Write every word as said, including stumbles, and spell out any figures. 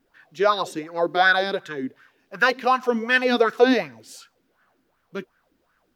jealousy, or bad attitude. And they come from many other things. But